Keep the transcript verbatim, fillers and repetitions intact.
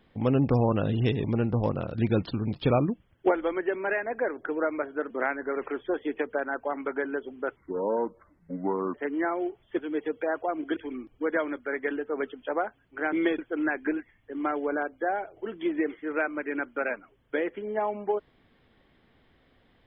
ምን እንደሆነ ይሄ ምን እንደሆነ ሊገልጹልን ይችላሉ? ወል በመጀመሪያ ነገር ክቡር አምባሳደር ብርሃነ ገብረ ክርስቶስ የኢትዮጵያን አቋም በገለጹበት ተኛው ሲቱም የኢትዮጵያ አቋም ግልጹን ወዲያው ነበር የገለጸው በጭብጨባ ግራምሜልጽና ግልጽ የማወላዳ ሁሉ ጊዜም ሲራመድ የነበረ ነው። በየትኛውም ቦታ